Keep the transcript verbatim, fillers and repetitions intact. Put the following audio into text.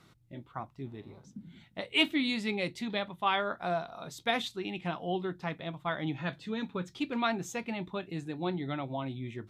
impromptu videos. If you're using a tube amplifier, uh, especially any kind of older type amplifier, and you have two inputs, keep in mind the second input is the one you're going to want to use your